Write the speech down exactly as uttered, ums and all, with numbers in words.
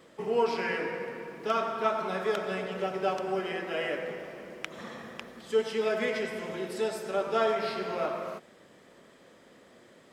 Божие так, как, наверное, никогда более до этого. Все человечество в лице страдающего